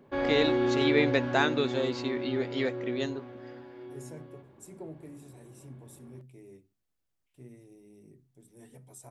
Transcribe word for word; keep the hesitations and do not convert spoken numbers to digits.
que él se iba inventando, o sea, y se iba, iba escribiendo. Exacto. Sí, como que dices, ahí es imposible que, que pues le haya pasado